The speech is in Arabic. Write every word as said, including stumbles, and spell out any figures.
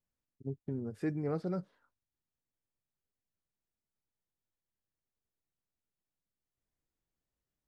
ممكن سيدني مثلا.